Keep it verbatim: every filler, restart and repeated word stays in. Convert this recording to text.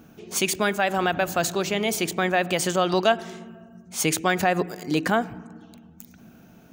six point five हमारे पास first question है, six point five कैसे सॉल्व होगा, सिक्स पॉइंट फाइव लिखा,